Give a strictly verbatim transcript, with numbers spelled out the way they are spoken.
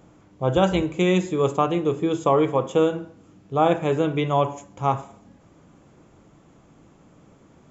but just in case you were starting to feel sorry for Chen, life hasn't been all tough